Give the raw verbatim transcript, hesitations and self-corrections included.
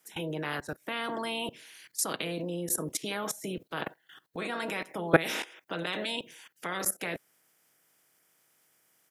hanging as a family. So it needs some T L C, but we're gonna get through it. But let me first get